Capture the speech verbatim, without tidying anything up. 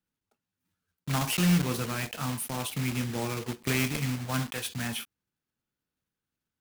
Knowsley was a right-arm fast-medium bowler who played in one Test match.